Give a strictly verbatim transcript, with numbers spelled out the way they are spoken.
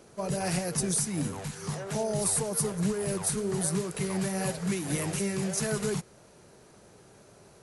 What I had to see, all sorts of weird tools looking at me and interrogate.